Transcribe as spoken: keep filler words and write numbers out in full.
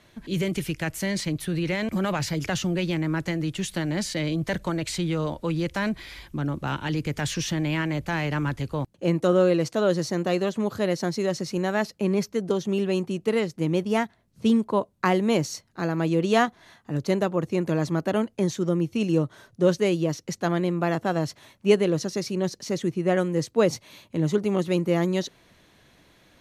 identifikatzen zeintzu diren, bueno, ba, zailtasun gehien ematen dituzten, ez, interkonexio hoietan, bueno, ba, alik eta zuzenean eta eramateko. En todo el estado, sesenta y dos mujeres han sido asesinadas en este dos mil veintitrés, de media cinco al mes. A la mayoría, al ochenta por ciento, las mataron en su domicilio. Dos de ellas estaban embarazadas. Diez de los asesinos se suicidaron después. En los últimos veinte años,